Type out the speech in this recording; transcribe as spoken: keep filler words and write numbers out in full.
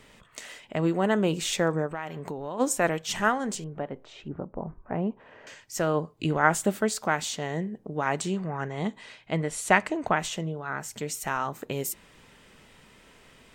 And we want to make sure we're writing goals that are challenging but achievable, right? So you ask the first question, why do you want it? And the second question you ask yourself is,